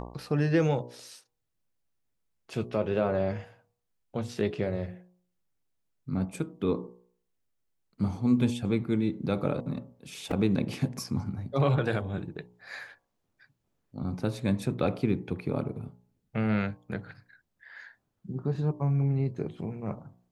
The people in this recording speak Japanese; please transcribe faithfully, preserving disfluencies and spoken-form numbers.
それでも、ちょっとあれだね。落ちていけよね。まあちょっと、まあ本当に喋くりだからね、喋んなきゃつまんない。そうだよ、マジで。あ確かにちょっと飽きる時はあるが。うん。なんか、昔の番組にいたらそんな、